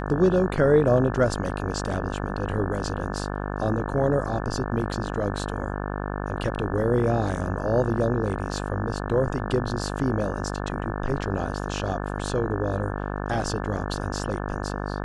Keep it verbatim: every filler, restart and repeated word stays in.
The widow carried on a dressmaking establishment at her residence on the corner opposite Meeks's drugstore, and kept a wary eye on all the young ladies from Miss Dorothy Gibbs's Female Institute who patronized the shop for soda water, acid drops, and slate pencils.